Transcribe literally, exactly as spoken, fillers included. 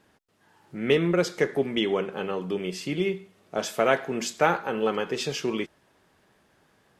Membres que conviuen en el domicili es farà constar en la mateixa sol·licitud.